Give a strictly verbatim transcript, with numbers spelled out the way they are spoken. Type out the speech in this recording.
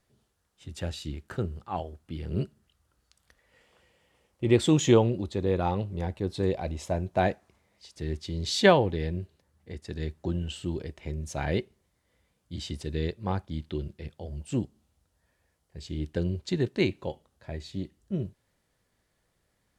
或者是藏后边。伫历史上有一个人名叫做亚历山大，是一个真少年的一个军事的天才，伊是一个马其顿的王子。但是当这个帝国开始嗯